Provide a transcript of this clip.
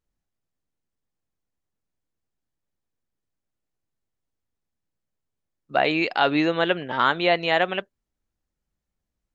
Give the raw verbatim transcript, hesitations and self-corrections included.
भाई अभी तो मतलब नाम याद नहीं आ रहा, मतलब